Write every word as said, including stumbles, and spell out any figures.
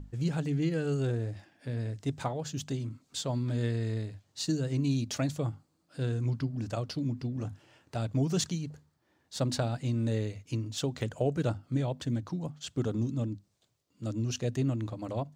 Vi har leveret øh, det powersystem, som øh, sidder inde i transfer-modulet. Øh, der er jo to moduler. Der er et moderskib, som tager en, øh, en såkaldt orbiter med op til Merkur, spytter den ud, når den, når den nu skal det, når den kommer derop.